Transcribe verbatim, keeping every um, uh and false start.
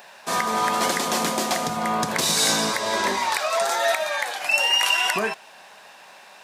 But